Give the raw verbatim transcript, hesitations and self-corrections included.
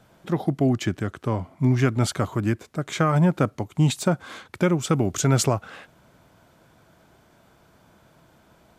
trochu poučit, jak to může dneska chodit, tak šáhněte po knížce, kterou sebou přinesla